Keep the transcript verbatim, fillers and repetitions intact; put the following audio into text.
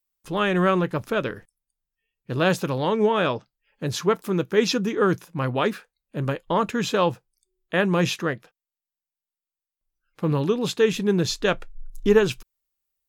flying around like a feather. It lasted a long while, and swept from the face of the earth my wife and my aunt herself and my strength. From the little station in the steppe, it has